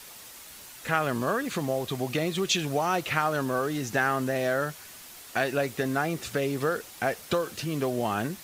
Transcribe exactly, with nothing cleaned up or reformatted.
Kyler Murray for multiple games, which is why Kyler Murray is down there at like the ninth favorite at thirteen to one.